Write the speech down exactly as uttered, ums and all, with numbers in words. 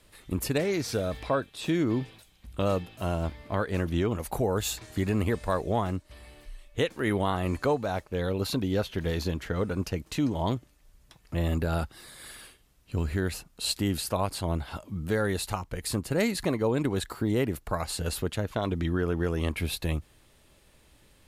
In today's uh, part two of uh, our interview, and of course, if you didn't hear part one, hit rewind, go back there, listen to yesterday's intro. It doesn't take too long. And uh, you'll hear Steve's thoughts on various topics. And today he's going to go into his creative process, which I found to be really, really interesting.